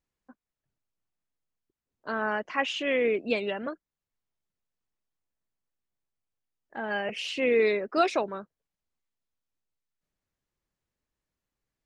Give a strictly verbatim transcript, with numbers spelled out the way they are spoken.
呃，他是演员吗？呃，是歌手吗？